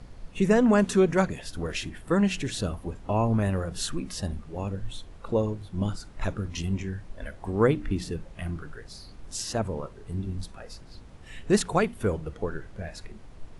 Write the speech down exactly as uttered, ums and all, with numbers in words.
She then went to a druggist, where she furnished herself with all manner of sweet-scented waters, cloves, musk, pepper, ginger, and a great piece of ambergris, several other Indian spices. This quite filled the porter's basket.